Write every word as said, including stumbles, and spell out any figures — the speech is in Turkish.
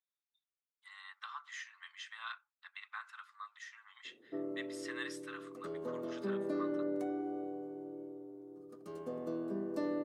e, daha düşünülmemiş veya benim ben tarafından düşünülmemiş ve bir senarist tarafından, bir kurgucu tarafından